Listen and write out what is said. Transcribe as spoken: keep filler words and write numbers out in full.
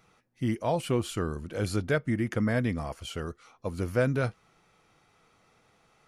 He also served as the deputy commanding officer of the Venda